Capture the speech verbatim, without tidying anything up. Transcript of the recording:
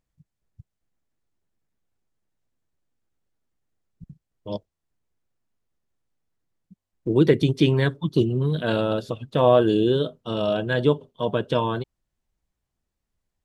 อ๋อโอ้ยแต่จริงๆนะพูดถึงเอ่อสจหรือเอ่อนายกอบจนี่